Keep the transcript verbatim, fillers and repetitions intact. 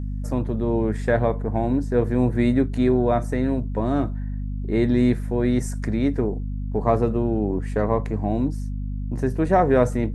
assunto do Sherlock Holmes, eu vi um vídeo que o Arsène Lupin, ele foi escrito por causa do Sherlock Holmes. Não sei se tu já viu assim,